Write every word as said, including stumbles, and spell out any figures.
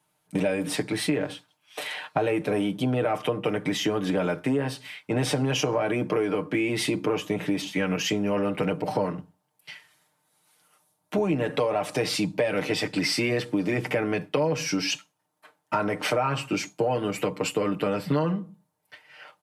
δηλαδή της Εκκλησίας. Αλλά η τραγική μοίρα αυτών των εκκλησιών της Γαλατίας είναι σαν μια σοβαρή προειδοποίηση προς την χριστιανοσύνη όλων των εποχών. Πού είναι τώρα αυτές οι υπέροχες εκκλησίες που ιδρύθηκαν με τόσους ανεκφράστους πόνους του Αποστόλου των Εθνών?